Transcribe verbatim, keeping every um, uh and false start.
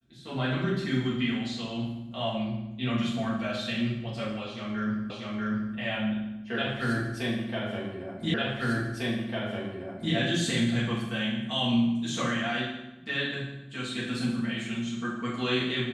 So my number two would be also, um, you know, just more investing once I was younger was younger, and Sure, s after same kinda thing, yeah, Yeah, sure, s after same kinda thing, yeah. Yeah, just same type of thing. Um, sorry, I did just get this information super quickly. It